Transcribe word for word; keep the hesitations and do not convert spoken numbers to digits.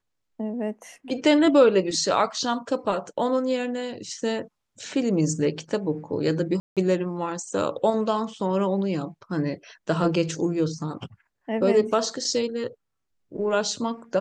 Evet. Bir dene böyle bir şey. Akşam kapat. Onun yerine işte film izle, kitap oku ya da bir hobilerin varsa ondan sonra onu yap. Hani daha geç uyuyorsan. Böyle Evet. başka şeyle uğraşmak